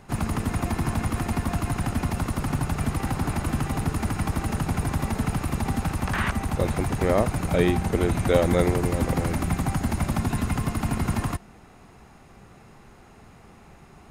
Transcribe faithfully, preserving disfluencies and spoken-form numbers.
Concentrate me off. Ahí, con el de nueve uno uno.